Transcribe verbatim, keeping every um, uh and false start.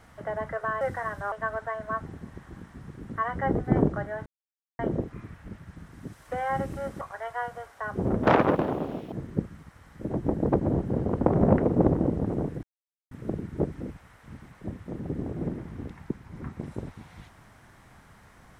いただく場合からのがございます。あらかじめご了承ください。ジェイアール 九州お願いでした。